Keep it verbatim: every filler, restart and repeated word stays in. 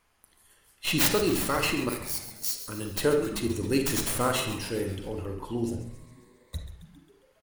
She studied fashion magazines and interpreted the latest fashion trend on her clothing.